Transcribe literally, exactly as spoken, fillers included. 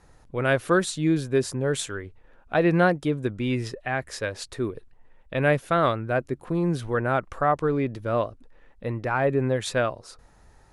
When I first used this nursery, I did not give the bees access to it, and I found that the queens were not properly developed and died in their cells.